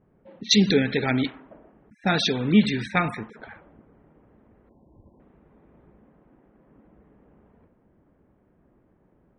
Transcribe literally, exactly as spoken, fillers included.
信徒への手紙さん章にじゅうさん節から。